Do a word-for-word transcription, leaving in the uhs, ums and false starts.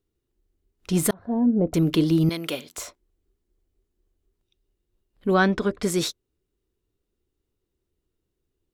Die Sache mit dem geliehenen Geld. Luan drückte sich